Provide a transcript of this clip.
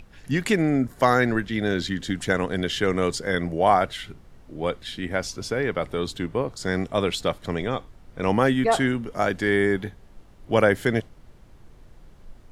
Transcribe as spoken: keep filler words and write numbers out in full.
You can find Regina's YouTube channel in the show notes and watch what she has to say about those two books and other stuff coming up. And on my YouTube, yep. I did what I finished